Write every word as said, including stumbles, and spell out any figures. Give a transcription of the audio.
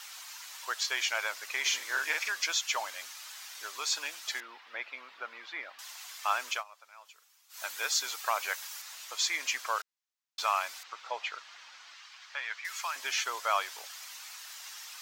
Quick station identification here. If you're just joining, you're listening to Making the Museum. I'm Jonathan Alger, and this is a project of C and G Partners Design for Culture. Hey, if you find this show valuable,